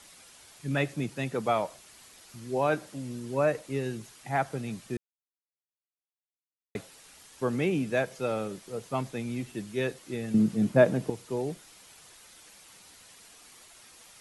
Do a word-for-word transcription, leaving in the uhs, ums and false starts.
it makes me think about what what is happening to. Like, for me, that's a, a something you should get in in technical school.